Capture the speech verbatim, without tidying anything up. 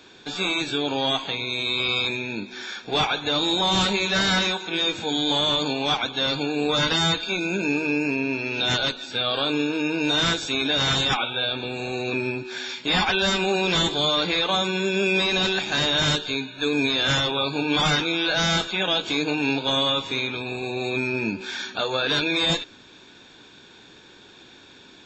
العزيز الرحيم وعد الله لا يخلف الله وعده ولكن أكثر الناس لا يعلمون يعلمون ظاهرا من الحياة الدنيا وهم عن الآخرة هم غافلون أولم يت